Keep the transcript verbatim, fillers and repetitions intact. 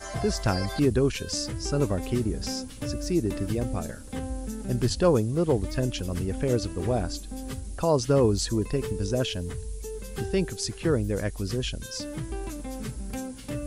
This time Theodosius, son of Arcadius, succeeded to the empire, and bestowing little attention on the affairs of the West, caused those who had taken possession to think of securing their acquisitions.